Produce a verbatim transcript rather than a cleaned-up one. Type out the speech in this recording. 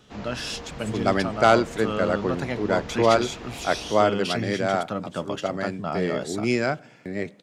fundamental frente a la coyuntura actual actuar de manera absolutamente unida en esto.